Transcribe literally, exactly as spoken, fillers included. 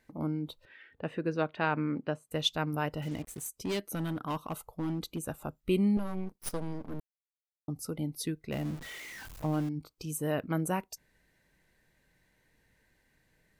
und dafür gesorgt haben, dass der Stamm weiterhin existiert, sondern auch aufgrund dieser Verbindung zum und zu den Zyklen. Und diese, man sagt,